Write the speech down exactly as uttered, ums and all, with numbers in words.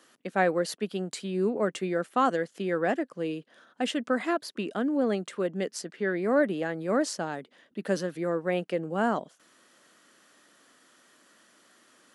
If I were speaking to you or to your father theoretically, I should perhaps be unwilling to admit superiority on your side because of your rank and wealth.